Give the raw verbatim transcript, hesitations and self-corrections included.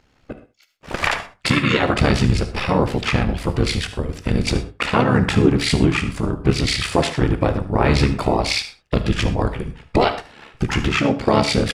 T V advertising is a powerful channel for business growth, and it's a counterintuitive solution for businesses frustrated by the rising costs of digital marketing. But the traditional process